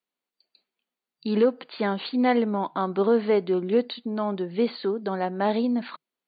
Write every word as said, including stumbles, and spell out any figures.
Il obtient finalement un brevet de lieutenant de vaisseau dans la marine française.